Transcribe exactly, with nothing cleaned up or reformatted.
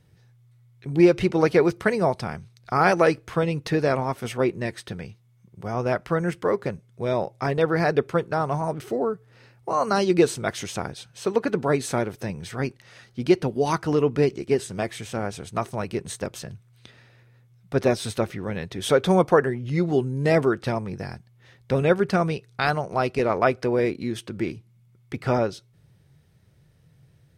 We have people like it with printing all the time. I like printing to that office right next to me. Well, that printer's broken. Well, I never had to print down the hall before. Well, now you get some exercise. So look at the bright side of things, right? You get to walk a little bit. You get some exercise. There's nothing like getting steps in. But that's the stuff you run into. So I told my partner, you will never tell me that. Don't ever tell me I don't like it. I like the way it used to be. Because